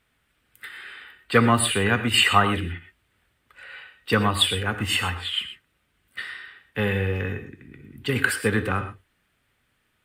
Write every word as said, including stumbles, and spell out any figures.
Cemal Süreya bir şair mi? Cemal Süreya bir şair. Ee, Jacques Derrida